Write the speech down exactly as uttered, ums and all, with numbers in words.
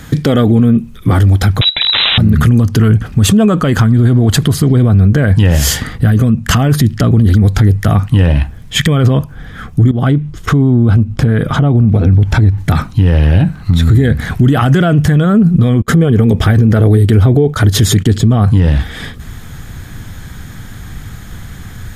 있다라고는 말을 못할 것 같아요. 그런 것들을 뭐 십 년 가까이 강의도 해보고 책도 쓰고 해봤는데 예. 야 이건 다 할 수 있다고는 얘기 못하겠다. 예. 쉽게 말해서 우리 와이프한테 하라고는 말 못하겠다. 예. 음. 그게 우리 아들한테는 너 크면 이런 거 봐야 된다라고 얘기를 하고 가르칠 수 있겠지만 예.